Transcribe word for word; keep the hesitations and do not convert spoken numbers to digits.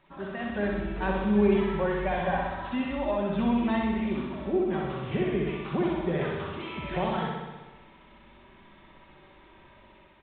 Presented as Luis Barcada. See you on June nineteenth. Unang Hilig Weekday. Five.